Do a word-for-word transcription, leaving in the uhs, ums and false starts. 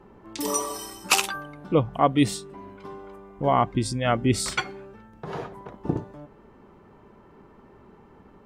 Loh, habis. Wah, habis ini habis.